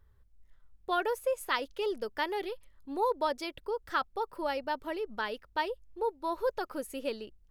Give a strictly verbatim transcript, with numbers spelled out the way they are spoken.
ପଡ଼ୋଶୀ ସାଇକେଲ୍ ଦୋକାନରେ ମୋ ବଜେଟ୍‌କୁ ଖାପ ଖୁଆଇବା ଭଳି ବାଇକ୍ ପାଇ ମୁଁ ବହୁତ ଖୁସି ହେଲି।